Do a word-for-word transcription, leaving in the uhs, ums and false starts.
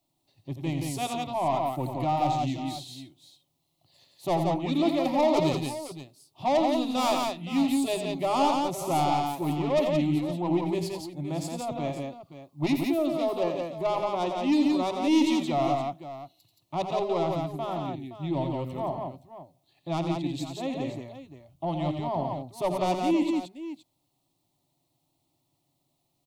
It's being set apart for God's use. So when you look at holiness, holiness is not you setting God aside for your use, where we miss and mess it up at. We feel as though that God, when I use, when I need you, God, I know where I can find you. You on your throne. And I need you to stay there on your throne. So when I need you,